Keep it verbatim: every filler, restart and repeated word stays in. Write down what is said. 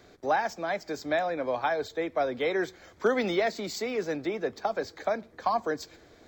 Last night's dismantling of Ohio State by the Gators, proving the S E C is indeed the toughest con- conference